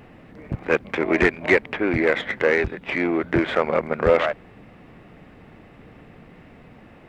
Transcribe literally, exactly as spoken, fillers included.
that we didn't get to yesterday, that you would do some of them in Rust. Right.